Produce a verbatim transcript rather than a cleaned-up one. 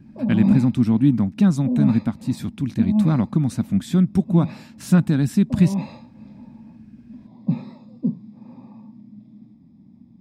Elle est présente aujourd'hui dans quinze antennes réparties sur tout le territoire. Alors comment ça fonctionne? Pourquoi s'intéresser précisément